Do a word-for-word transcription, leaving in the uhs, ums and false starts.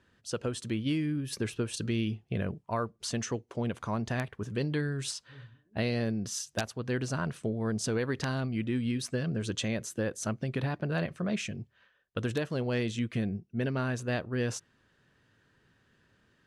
supposed to be used. They're supposed to be, you know, our central point of contact with vendors. Mm-hmm. And that's what they're designed for. And so every time you do use them, there's a chance that something could happen to that information. But there's definitely ways you can minimize that risk.